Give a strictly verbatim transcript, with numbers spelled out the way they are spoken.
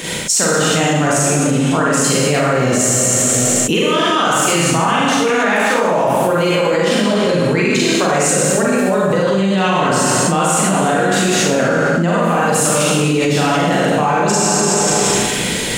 search and rescue the hardest hit areas. Elon Musk is buying Twitter after all for the originally agreed to price of forty-four billion dollars. Musk, in a letter to Twitter, notified the social media giant that the buy was